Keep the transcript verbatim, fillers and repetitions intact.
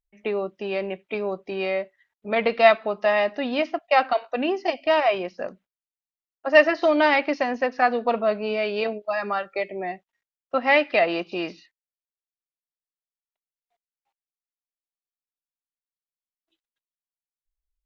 Nifty होती है, Nifty होती है, मिड कैप होता है, तो ये सब क्या कंपनीज है, क्या है ये सब? बस ऐसे सुना है कि सेंसेक्स आज ऊपर भागी है, ये हुआ है मार्केट में, तो है क्या ये चीज?